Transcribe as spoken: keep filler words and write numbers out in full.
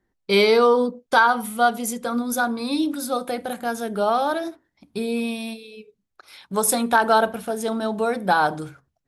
Eu tava visitando uns amigos, voltei para casa agora e vou sentar agora para fazer o meu bordado.